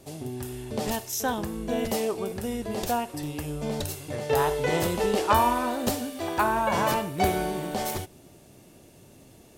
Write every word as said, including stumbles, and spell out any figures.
that someday it would lead me back to you. That may be all I need.